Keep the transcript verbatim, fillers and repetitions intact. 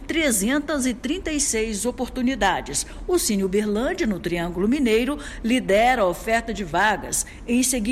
trezentas e trinta e seis oportunidades. O Cine Uberlândia, no Triângulo Mineiro, lidera a oferta de vagas. Em seguida,